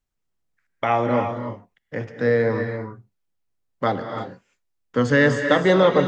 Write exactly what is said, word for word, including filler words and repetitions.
Ah, bro. Este, vale. Entonces, ¿estás viendo la pantalla?